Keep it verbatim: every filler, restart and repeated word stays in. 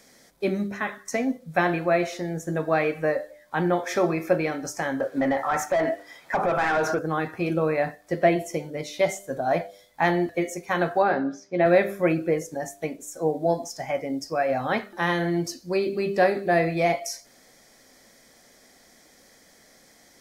impacting valuations in a way that I'm not sure we fully understand at the minute. I spent a couple of hours with an I P lawyer debating this yesterday, and it's a can of worms. You know, every business thinks or wants to head into A I, and we, we don't know yet